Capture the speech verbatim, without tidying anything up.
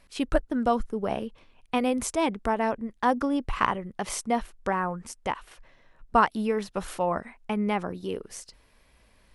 She put them both away, and instead brought out an ugly pattern of snuff brown stuff, bought years before and never used.